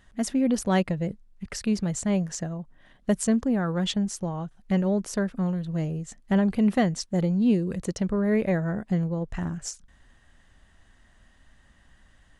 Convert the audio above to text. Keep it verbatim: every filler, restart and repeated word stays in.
As for your dislike of it, excuse my saying so, that's simply our Russian sloth and old serf owner's ways, and I'm convinced that in you it's a temporary error and will pass.